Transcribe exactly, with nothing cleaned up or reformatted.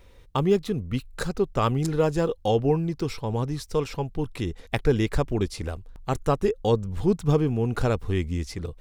আমি একজন বিখ্যাত তামিল রাজার অবর্ণিত সমাধিস্থল সম্পর্কে একটা লেখা পড়েছিলাম আর তাতে অদ্ভুতভাবে মন খারাপ হয়ে গিয়েছিল।